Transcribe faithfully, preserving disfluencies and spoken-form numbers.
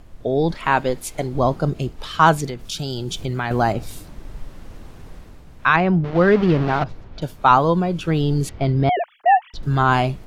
old habits and welcome a positive change in my life. I am worthy enough to follow my dreams and manifest my